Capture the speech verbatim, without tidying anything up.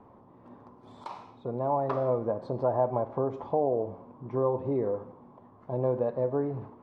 So now I know that since I have my first hole drilled here, I know that every